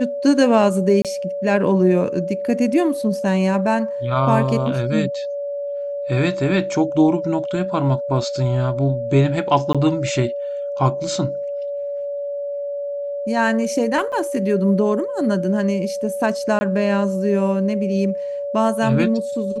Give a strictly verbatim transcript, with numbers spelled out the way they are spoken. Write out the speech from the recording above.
Vücutta da bazı değişiklikler oluyor. Dikkat ediyor musun sen ya? Ben fark Ya etmiştim. evet. Evet evet çok doğru bir noktaya parmak bastın ya. Bu benim hep atladığım bir şey. Haklısın. Yani şeyden bahsediyordum, doğru mu anladın? Hani işte saçlar beyazlıyor, ne bileyim, bazen bir Evet. mutsuzluk